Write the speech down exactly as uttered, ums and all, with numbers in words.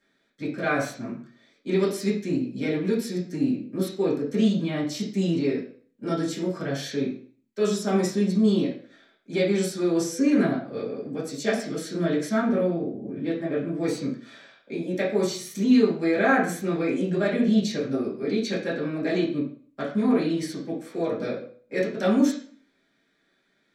прекрасном. Или вот цветы. Я люблю цветы. Ну сколько? Три дня, четыре. Но до чего хороши. То же самое с людьми. Я вижу своего сына, вот сейчас его сыну Александру лет, наверное, восемь, и такого счастливого и радостного, и говорю Ричарду. Ричард – это многолетний партнер и супруг Форда. Это потому что